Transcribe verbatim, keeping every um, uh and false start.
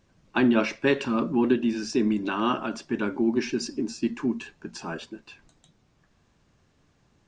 Ein Jahr später wurde dieses Seminar als Pädagogisches Institut bezeichnet.